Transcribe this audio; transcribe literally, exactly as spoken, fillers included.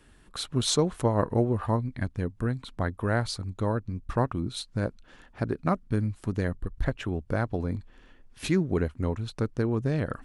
were so far overhung at their brinks by grass and garden produce that, had it not been for their perpetual babbling, few would have noticed that they were there.